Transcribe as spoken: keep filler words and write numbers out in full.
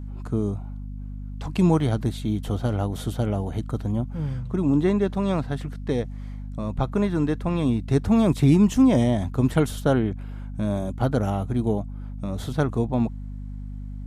그 토끼몰이 하듯이 조사를 하고 수사를 하고 했거든요. 음. 그리고 문재인 대통령은 사실 그때 어, 박근혜 전 대통령이 대통령 재임 중에 검찰 수사를 에, 받으라. 그리고 어, 수사를 거부하면